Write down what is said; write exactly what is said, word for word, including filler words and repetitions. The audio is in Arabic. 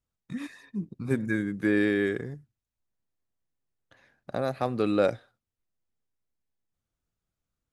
دي, دي, دي. انا الحمد لله.